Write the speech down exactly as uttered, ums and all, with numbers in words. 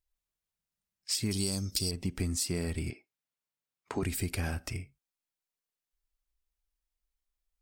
si riempie di pensieri purificati.